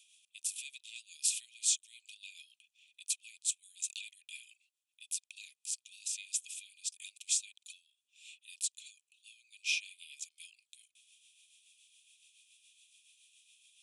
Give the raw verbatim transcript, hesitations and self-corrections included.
Its vivid yellows fairly screamed aloud. Its whites were as eider down, its blacks glossy as the finest anthracite coal, and its coat long and shaggy as a mountain goat.